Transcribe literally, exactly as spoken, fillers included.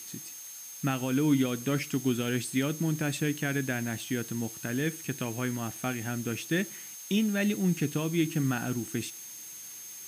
مقاله و یادداشت و گزارش زیاد منتشر کرده در نشریات مختلف، کتاب‌های موفقی هم داشته. این ولی اون کتابیه که معروفش